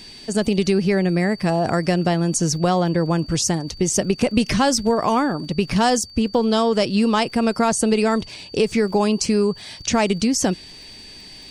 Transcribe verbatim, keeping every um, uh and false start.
has nothing to do here in America. Our gun violence is well under one percent because we're armed, because people know that you might come across somebody armed if you're going to try to do something.